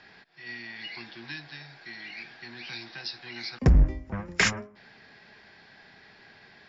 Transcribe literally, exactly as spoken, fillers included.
eh, contundente, que, que en estas instancias tiene que ser...